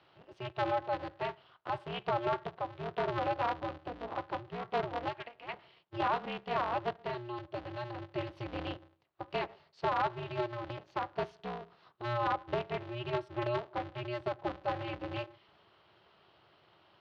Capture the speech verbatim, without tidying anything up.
Seat allot ಆಗುತ್ತೆ. ಆ seat allot computer ಒಳಗೆ ಆಗುವಂಥದ್ದು. ಆ ಕಂಪ್ಯೂಟರ್ ಒಳಗಡೆಗೆ ಯಾವ ರೀತಿ ಆಗುತ್ತೆ ಅನ್ನೋಂಥದ್ದನ್ನ ನಾನು ತಿಳಿಸಿದ್ದೀನಿ. ಓಕೆ, ಸೊ ಆ ವಿಡಿಯೋ ನೋಡಿ. ಸಾಕಷ್ಟು ಅಪ್ಡೇಟೆಡ್ ವಿಡಿಯೋಸ್ಗಳು ಕಂಟಿನ್ಯೂಸ್ ಆಗಿ ಕೊಡ್ತಾನೆ ಇದ್ದೀನಿ.